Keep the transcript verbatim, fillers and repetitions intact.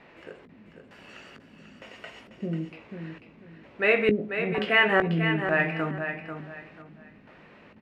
Maybe maybe can have can have impact on impact on